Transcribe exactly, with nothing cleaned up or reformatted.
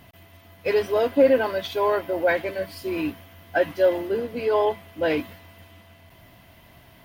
It is located on the shore of the Wagoner Sea, a diluvial lake.